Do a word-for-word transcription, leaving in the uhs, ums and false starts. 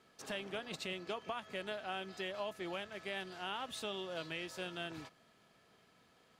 Time got his chain, got back in it, and uh, off he went again. Absolutely amazing. And